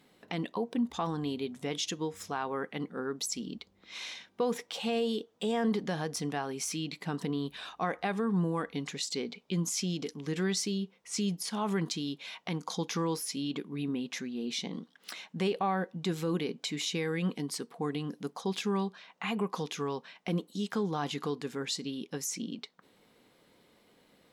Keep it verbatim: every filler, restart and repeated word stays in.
an open-pollinated vegetable, flower, and herb seed. Both Kay and the Hudson Valley Seed Company are ever more interested in seed literacy, seed sovereignty, and cultural seed rematriation. They are devoted to sharing and supporting the cultural, agricultural, and ecological diversity of seed.